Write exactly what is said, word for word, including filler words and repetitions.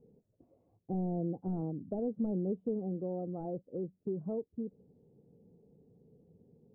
And um, that is my mission and goal in life, is to help people